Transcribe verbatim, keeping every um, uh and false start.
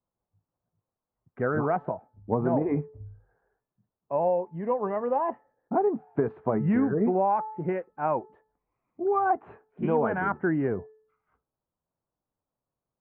Gary Russell. Wasn't no. me. Oh, you don't remember that? I didn't fist fight you. Gary. You blocked it out. What? He no, went after you.